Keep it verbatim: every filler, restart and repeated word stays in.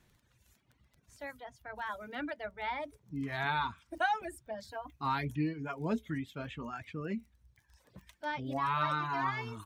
served us for a while. Remember the red? Yeah. That was special. I do. That was pretty special, actually. But you wow. know what, you guys?